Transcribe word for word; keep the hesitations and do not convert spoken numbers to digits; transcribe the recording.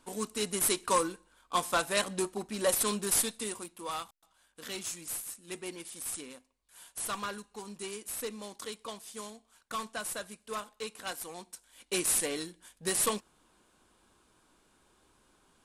propreté des écoles en faveur de populations de ce territoire réjouissent les bénéficiaires. Samalou Condé s'est montré confiant quant à sa victoire écrasante et celle de son